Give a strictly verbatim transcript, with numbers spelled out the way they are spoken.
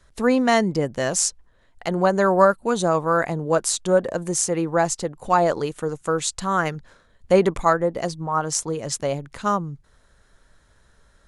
Three men did this, and when their work was over and what stood of the city rested quietly for the first time, they departed as modestly as they had come.